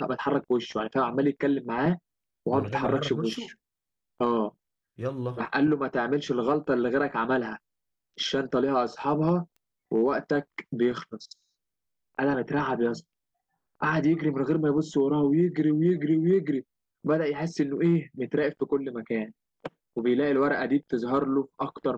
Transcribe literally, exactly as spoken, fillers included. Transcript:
بتحرك بوشه يعني، فاهم؟ عمال يتكلم معاه وهو ما من غير ما بيتحركش يحرك وشه. بوشه. اه. يلا. راح قال له ما تعملش الغلطه اللي غيرك عملها، الشنطه ليها اصحابها ووقتك بيخلص. انا مترعب يا اسطى. قعد يجري من غير ما يبص وراه، ويجري ويجري ويجري. بدأ يحس انه ايه، متراقب في كل مكان، وبيلاقي الورقه دي بتظهر له في اكتر